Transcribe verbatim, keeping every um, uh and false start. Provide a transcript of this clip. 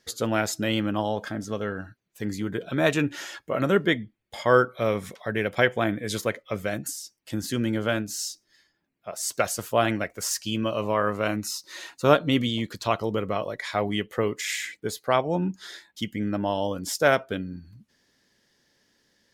first and last name and all kinds of other things you would imagine. But another big part of our data pipeline is just like events, consuming events, uh, specifying like the schema of our events. So that maybe you could talk a little bit about like how we approach this problem, keeping them all in step and